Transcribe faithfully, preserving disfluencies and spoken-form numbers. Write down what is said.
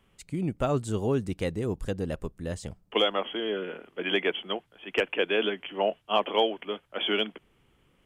Est-ce qu'il nous parle du rôle des cadets auprès de la population? Pour la M R C euh, Vallée-la-Gatineau, c'est quatre cadets là, qui vont, entre autres, là, assurer une